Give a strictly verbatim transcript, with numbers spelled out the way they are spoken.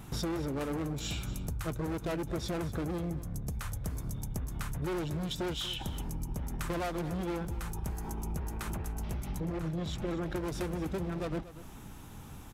Seis, agora vamos aproveitar e passear um bocadinho, ver as vistas, falar da vida, como eu disse, espero bem que a vossa vida tenha andado